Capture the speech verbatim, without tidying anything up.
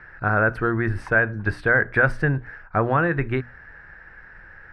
uh, that's where we decided to start. Justin, I wanted to get